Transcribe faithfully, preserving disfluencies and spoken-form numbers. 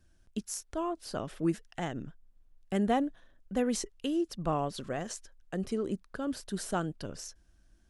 It starts off with M, and then there is eight bars rest until it comes to Santos.